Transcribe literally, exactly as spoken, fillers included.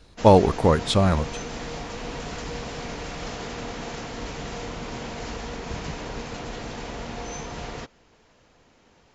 All were quite silent.